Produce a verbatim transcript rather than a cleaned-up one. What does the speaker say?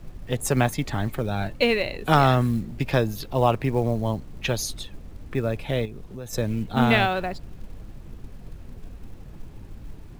it's a messy time for that. It is. Um, yes. Because a lot of people won't, won't just be like, hey, listen. Uh, no, that's...